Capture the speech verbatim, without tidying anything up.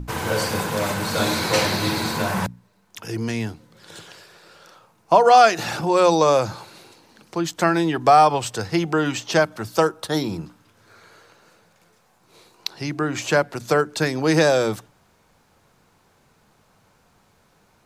Bless us, God. We thank you in Jesus' name. Amen. All right. Well, uh, please turn in your Bibles to Hebrews chapter thirteen. Hebrews chapter thirteen. We have